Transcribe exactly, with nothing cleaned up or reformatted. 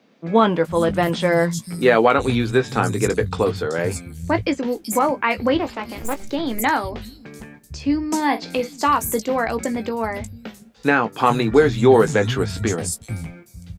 wonderful adventure. Yeah, why don't we use this time to get a bit closer, eh? What is... Whoa, I... Wait a second. What's game? No. Too much. Hey, stop. The door. Open the door. Now, Pomni, where's your adventurous spirit?